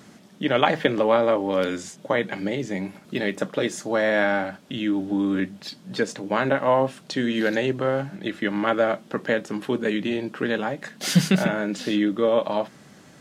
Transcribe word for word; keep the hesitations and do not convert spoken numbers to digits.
You know, life in Luela was quite amazing. You know, it's a place where you would just wander off to your neighbor if your mother prepared some food that you didn't really like. And so you go off